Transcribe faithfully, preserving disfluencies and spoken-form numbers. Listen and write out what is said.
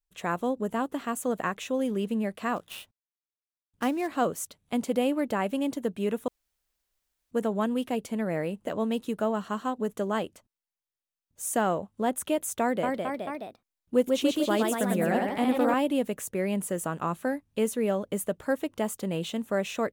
travel without the hassle of actually leaving your couch. I'm your host, and today we're diving into the beautiful with a one-week itinerary that will make you go ahaha with delight. So, let's get started. started. With, With cheap flights from Europe and a variety of experiences on offer, Israel is the perfect destination for a short